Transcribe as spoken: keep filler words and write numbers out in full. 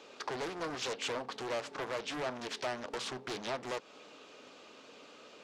Kolejną rzeczą, która wprowadziła mnie w stan osłupienia, dla